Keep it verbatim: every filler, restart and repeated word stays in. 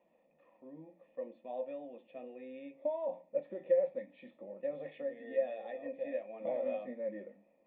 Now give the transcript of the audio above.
Crew from Smallville was Chun-Li. Oh, that's good casting. She's gorgeous. That was like straight. Yeah, I didn't okay. see that one. Oh, I haven't um, seen that either.